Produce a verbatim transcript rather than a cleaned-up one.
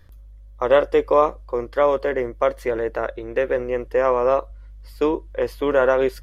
Arartekoa kontrabotere inpartzial eta independentea bada, zu ez zure haragizko